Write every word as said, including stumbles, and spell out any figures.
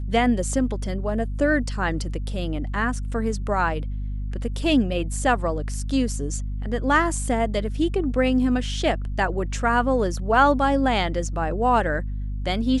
Then the simpleton went a third time to the king and asked for his bride, but the king made several excuses, and at last said that if he could bring him a ship that would travel as well by land as by water, then he